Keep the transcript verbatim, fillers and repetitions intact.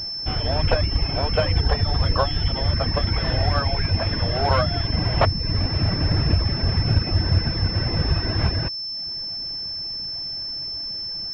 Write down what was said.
We'll take, we'll take the peels and grounds and let them put them in the water and we'll just take the water out.